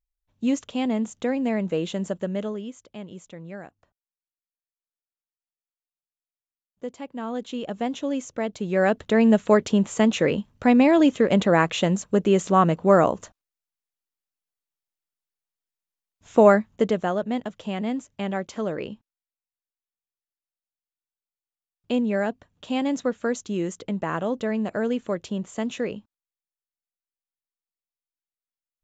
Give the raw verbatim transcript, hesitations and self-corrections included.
used cannons during their invasions of the Middle East and Eastern Europe. The technology eventually spread to Europe during the fourteenth century, primarily through interactions with the Islamic world. four. The development of cannons and artillery. In Europe, cannons were first used in battle during the early fourteenth century.